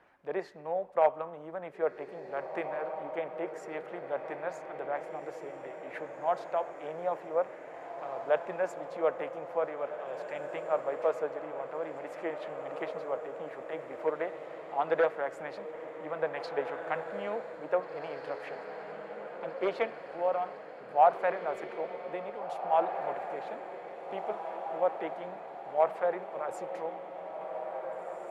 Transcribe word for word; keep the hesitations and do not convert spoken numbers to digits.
There is no problem even if you are taking blood thinner, you can take safely blood thinners and the vaccine on the same day. You should not stop any of your uh, blood thinners which you are taking for your uh, stenting or bypass surgery, whatever medication, medications you are taking, you should take before day, on the day of vaccination, even the next day. You should continue without any interruption. And patients who are on warfarin azithromycin, they need one small modification. People who are taking warfarin or azithromycin,